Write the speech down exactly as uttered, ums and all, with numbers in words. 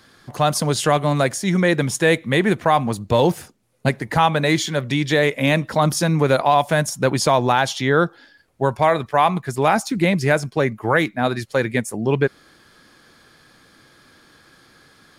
Clemson was struggling. Like, see who made the mistake. Maybe the problem was both. Like the combination of D J and Clemson with an offense that we saw last year were a part of the problem, because the last two games he hasn't played great now that he's played against a little bit